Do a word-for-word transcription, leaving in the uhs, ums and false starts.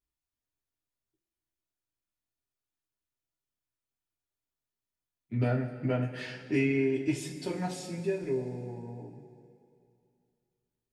Bene, bene. E, e se tornassi indietro,